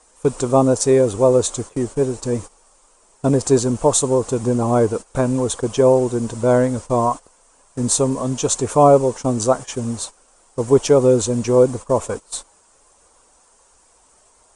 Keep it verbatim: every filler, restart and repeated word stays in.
for to vanity as well as to cupidity, and it is impossible to deny that Penn was cajoled into bearing a part in some unjustifiable transactions of which others enjoyed the profits.